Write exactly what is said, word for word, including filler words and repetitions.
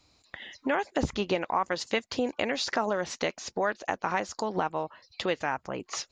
North Muskegon offers fifteen interscholastic sports at the high school level to its athletes.